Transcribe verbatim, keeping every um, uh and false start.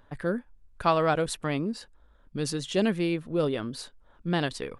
Becker, Colorado Springs, Missus Genevieve Williams, Manitou.